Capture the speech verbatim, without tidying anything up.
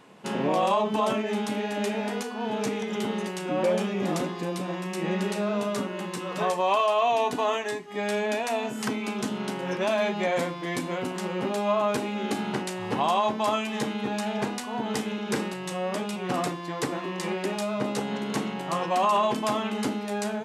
बन के कोई डलियां चलांगे हवा बन के असी रह गए बिरखवारी हवा बन के कोई डलियां चलांगे हवा बन